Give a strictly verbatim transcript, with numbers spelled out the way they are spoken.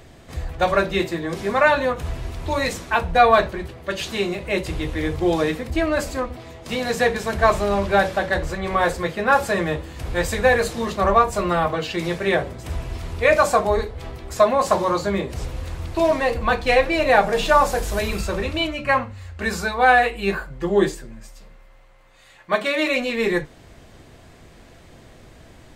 добродетелью и моралью, то есть отдавать предпочтение этике перед голой эффективностью, где нельзя безнаказанно лгать, так как, занимаясь махинациями, всегда рискуешь нарваться на большие неприятности. И это собой, само собой разумеется. То Макиавелли обращался к своим современникам, призывая их к двойственности. Макиавелли не верит